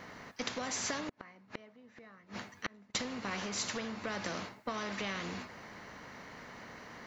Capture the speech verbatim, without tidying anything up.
It was sung by Barry Ryan and written by his twin brother, Paul Ryan.